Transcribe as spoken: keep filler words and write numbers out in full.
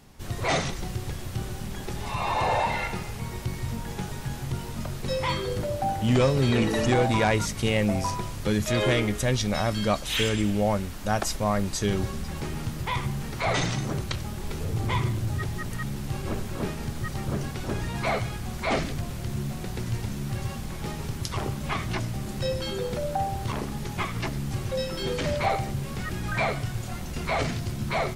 You only need thirty ice candies, but if you're paying attention, I've got thirty-one. That's fine too.